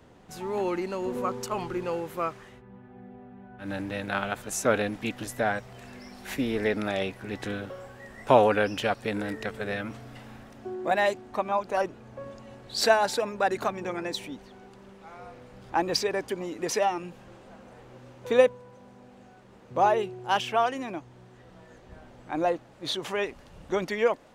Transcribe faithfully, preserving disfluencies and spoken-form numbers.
It's rolling over, tumbling over. And then, then all of a sudden people start feeling like little powder dropping on top of them. When I come out, I saw somebody coming down on the street. And they said that to me, they say, um, Philip, boy, Ash rolling, you know. And like, Yusuf Ray going to Europe.